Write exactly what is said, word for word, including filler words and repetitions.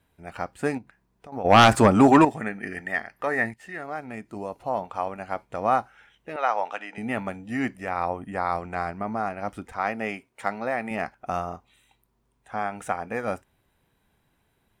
นะครับซึ่งต้องบอกว่าส่วนลูกๆคนอื่นๆเนี่ยก็ยังเชื่อมั่นในตัวพ่อของเขานะครับแต่ว่าเรื่องราวของคดีนี้เนี่ยมันยืดยาวยาวนานมากๆนะครับสุดท้ายในครั้งแรกเนี่ยทางศาลได้